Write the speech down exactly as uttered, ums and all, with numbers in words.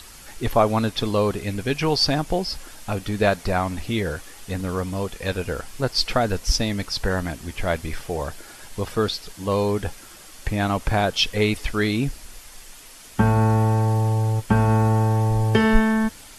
If I wanted to load individual samples, I would do that down here in the remote editor. Let's try that same experiment we tried before. We'll first load piano patch A three.